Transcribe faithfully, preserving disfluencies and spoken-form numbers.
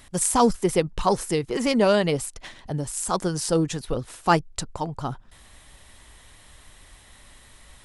The South is impulsive, is in earnest, and the Southern soldiers will fight to conquer.